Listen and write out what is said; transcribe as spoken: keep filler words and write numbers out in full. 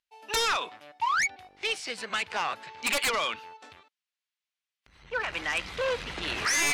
No! This isn't my dog. You get your own. You have a nice face here.